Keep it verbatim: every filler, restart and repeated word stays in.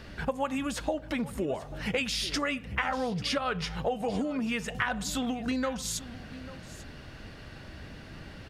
of what he was hoping for. A straight arrow judge over whom he has absolutely no